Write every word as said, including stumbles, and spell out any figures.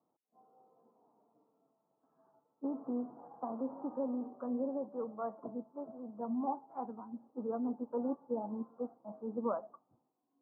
It is statistically conservative but replete with the most advanced, idiomatically pianistic passage work.